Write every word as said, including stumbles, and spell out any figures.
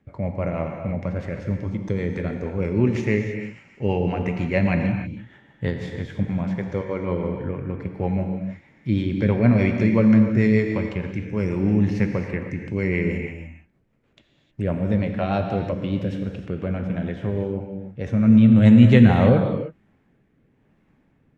como para, como para saciarse un poquito de- del antojo de dulce o mantequilla de maní. Es, es como más que todo lo, lo- lo que como. Y, pero bueno, evito igualmente cualquier tipo de dulce, cualquier tipo de, digamos, de mecato, de papitas, porque pues bueno, al final eso, eso no, ni- no es ni llenador